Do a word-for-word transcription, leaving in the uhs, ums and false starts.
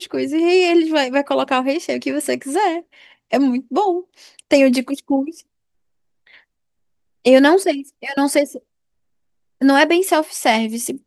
cuscuz e eles vai, vai colocar o recheio que você quiser. É muito bom. Tem o de cuscuz. Eu não sei, eu não sei se não é bem self-service,